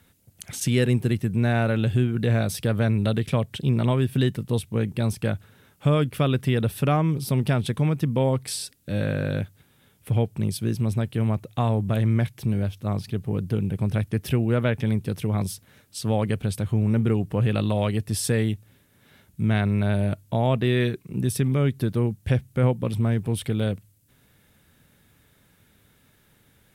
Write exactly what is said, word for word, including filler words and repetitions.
ser inte riktigt när eller hur det här ska vända. Det är klart, innan har vi förlitat oss på en ganska hög kvalitet där fram som kanske kommer tillbaks eh, förhoppningsvis. Man snackar ju om att Auba är mätt nu efter att han skrev på ett dunderkontrakt. Det tror jag verkligen inte. Jag tror hans svaga prestationer beror på hela laget i sig. Men eh, ja, det, det ser mörkt ut och Pepe hoppades man ju på skulle